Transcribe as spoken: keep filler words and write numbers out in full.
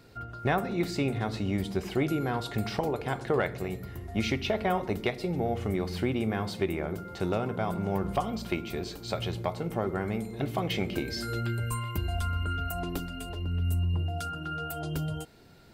Now that you've seen how to use the three D Mouse controller cap correctly, you should check out the Getting More from Your three D Mouse video to learn about more advanced features such as button programming and function keys.